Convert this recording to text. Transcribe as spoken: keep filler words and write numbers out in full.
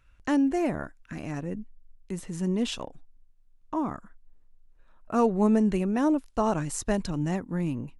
And there," I added, "is his initial, R. Oh, woman, the amount of thought I spent on that ring!